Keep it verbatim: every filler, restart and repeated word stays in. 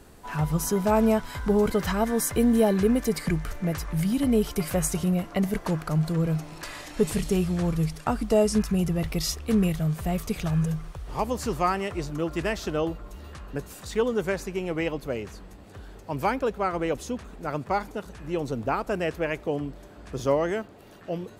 Havels Sylvania behoort tot Havels India Limited Groep met vierennegentig vestigingen en verkoopkantoren. Het vertegenwoordigt achtduizend medewerkers in meer dan vijftig landen. Havels Sylvania is een multinational met verschillende vestigingen wereldwijd. Aanvankelijk waren wij op zoek naar een partner die ons een datanetwerk kon bezorgen om